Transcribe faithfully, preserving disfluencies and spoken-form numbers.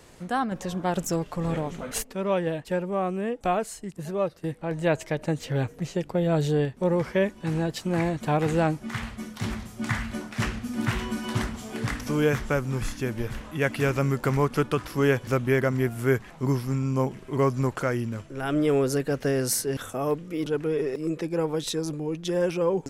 Damy też bardzo kolorowo. Stroje czerwony, pas i złoty. Od dziecka tańczyłem. Mi się kojarzy ruchy taneczne, Tarzan. Czuję pewność siebie. Jak ja zamykam oczy, to czuję, zabiera mnie w różnorodną krainę. Dla mnie muzyka to jest hobby, żeby integrować się z młodzieżą.